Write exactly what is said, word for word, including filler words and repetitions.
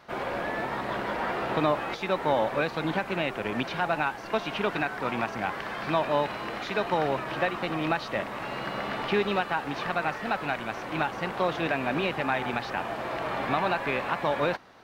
この釧路港およそにひゃくメートル、道幅が少し広くなっておりますが、その釧路港を左手に見まして、急にまた道幅が狭くなります。今先頭集団が見えてまいりました。まもなくあとおよそ